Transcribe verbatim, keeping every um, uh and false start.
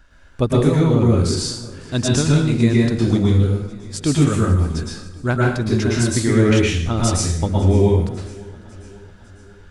But the girl rose, and turning again to the window, stood for a moment, wrapped in the transfiguration passing on the world.